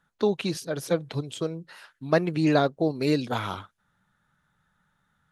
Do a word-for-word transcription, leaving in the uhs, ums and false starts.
तू की सरसर धुन सुन मन वीणा को मेल रहा।